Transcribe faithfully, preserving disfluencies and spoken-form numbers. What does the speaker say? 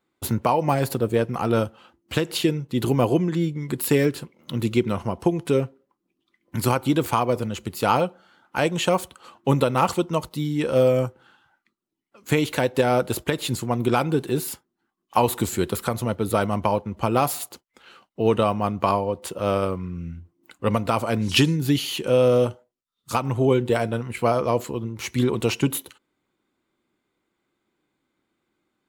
Das ist ein Baumeister, da werden alle Plättchen, die drumherum liegen, gezählt und die geben nochmal Punkte. Und so hat jede Farbe seine Spezialeigenschaft und danach wird noch die äh, Fähigkeit der, des Plättchens, wo man gelandet ist, ausgeführt. Das kann zum Beispiel sein, man baut einen Palast oder man baut ähm, oder man darf einen Djinn sich äh, ranholen, der einen dann im Lauf im Spiel unterstützt.